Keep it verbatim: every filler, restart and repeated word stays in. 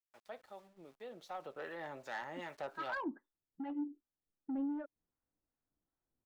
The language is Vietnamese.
Fake không? Mình biết làm sao được đây là hàng giả hay hàng thật nhỉ? Không, mình mình